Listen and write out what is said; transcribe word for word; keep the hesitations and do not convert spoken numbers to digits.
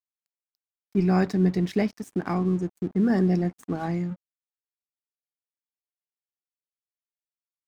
Die Leute mit den schlechtesten Augen sitzen immer in der letzten Reihe.